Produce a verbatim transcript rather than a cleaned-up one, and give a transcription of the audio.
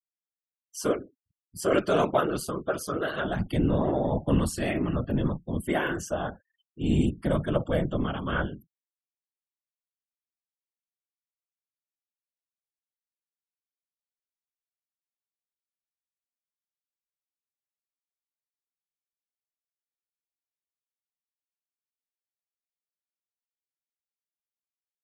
Sobre, sobre todo cuando son personas a las que no conocemos, no tenemos confianza y creo que lo pueden tomar a mal.